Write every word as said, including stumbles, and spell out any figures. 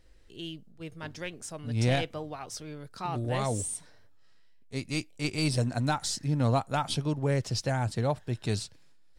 with my drinks on the yeah. table whilst we record wow. this. It, it it is, and, and that's you know that that's a good way to start it off, because